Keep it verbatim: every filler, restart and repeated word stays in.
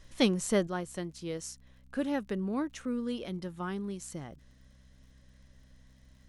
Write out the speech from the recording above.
Nothing, said Licentius, could have been more truly and divinely said.